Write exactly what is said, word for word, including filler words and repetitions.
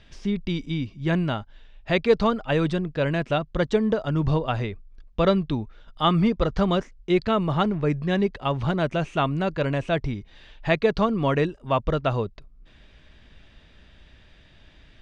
CTE यांना hackathon आयोजन करण्याचा प्रचंड अनुभव आहे, परंतु आम्ही प्रथमच एका महान वैज्ञानिक आव्हानाचा सामना करण्यासाठी हॅकॅथॉन मॉडेल वापरत आहोत.